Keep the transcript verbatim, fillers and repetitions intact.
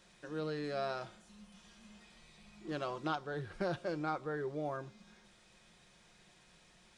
really, uh, you know, not very, not very warm.